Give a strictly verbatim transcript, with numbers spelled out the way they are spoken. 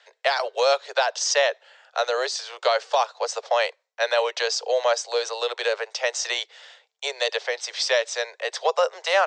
at work that set, and the Roosters would go, fuck, what's the point? And they would just almost lose a little bit of intensity in their defensive sets, and it's what let them down.